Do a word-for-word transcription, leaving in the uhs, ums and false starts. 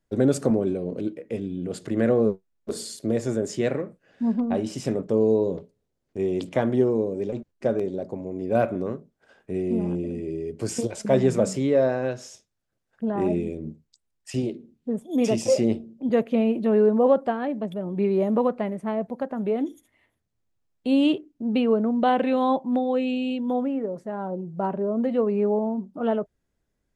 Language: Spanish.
al menos como lo, el- el- los primeros meses de encierro, Ujú. ahí sí se notó eh, el cambio de la dinámica de la comunidad, ¿no? Claro, Eh, pues sí, las calles vacías, claro. eh, sí, Pues sí, mira sí, que sí. yo aquí, yo vivo en Bogotá y pues bueno, vivía en Bogotá en esa época también y vivo en un barrio muy movido, o sea, el barrio donde yo vivo o la localidad